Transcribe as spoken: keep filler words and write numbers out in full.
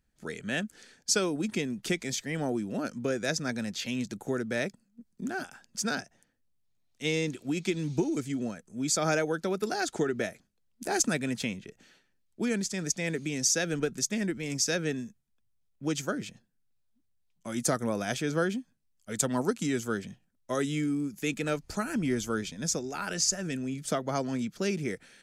Red, man. So we can kick and scream all we want, but that's not going to change the quarterback. Nah, it's not. And we can boo if you want. We saw how that worked out with the last quarterback. That's not going to change it. We understand the standard being seven, but the standard being seven, which version? Are you talking about last year's version? Are you talking about rookie year's version? Are you thinking of prime year's version? That's a lot of seven when you talk about how long you played here.